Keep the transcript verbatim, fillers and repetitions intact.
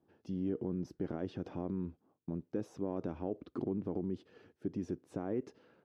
die uns bereichert haben. Und das war der Hauptgrund, warum ich für diese Zeit